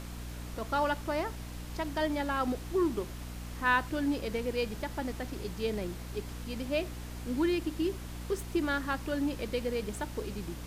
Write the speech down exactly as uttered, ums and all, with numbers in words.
to Kaolack toya caggal ñalawma ɓulɗo ha tolni e degré ji capanɗe tati e jeenayyi e kikiɗe he guriki ki ustima ha tolni e degré ji sappo e ɗiɗi